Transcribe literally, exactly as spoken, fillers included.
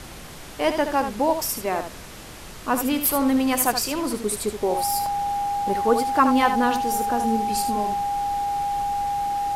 Это как Бог свят. А злится он на меня совсем из-за пустяков. Приходит ко мне однажды с заказным письмом.